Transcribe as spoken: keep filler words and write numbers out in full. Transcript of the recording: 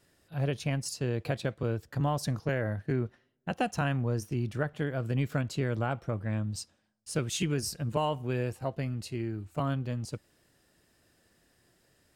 I had a chance to catch up with Kamal Sinclair, who at that time was the director of the New Frontier lab programs. So she was involved with helping to fund and support